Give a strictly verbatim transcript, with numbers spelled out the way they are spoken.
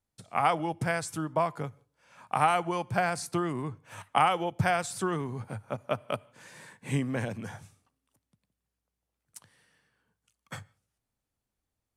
I will pass through Baca. I will pass through. I will pass through. Amen.